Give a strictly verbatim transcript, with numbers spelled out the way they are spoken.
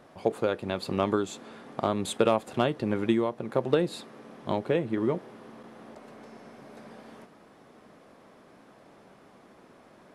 hopefully I can have some numbers um, spit off tonight and a video up in a couple days. Okay, here we go.